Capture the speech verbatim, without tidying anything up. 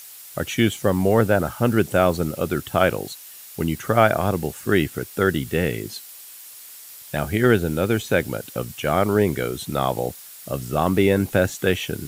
or choose from more than one hundred thousand other titles when you try Audible free for thirty days. Now here is another segment of John Ringo's novel of Zombie Infestation